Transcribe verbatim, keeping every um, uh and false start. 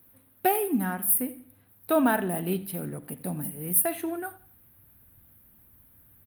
peinarse, tomar la leche o lo que tome de desayuno